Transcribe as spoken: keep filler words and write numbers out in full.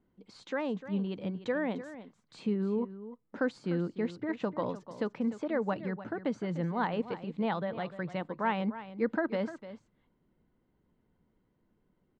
strength, you need endurance to pursue your spiritual goals. So consider what your purpose is in life. If you've nailed it, like for example, Brian, your purpose